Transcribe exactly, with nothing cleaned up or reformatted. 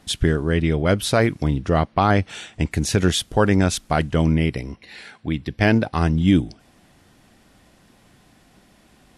Spirit Radio website when you drop by, and consider supporting us by donating. We depend on you.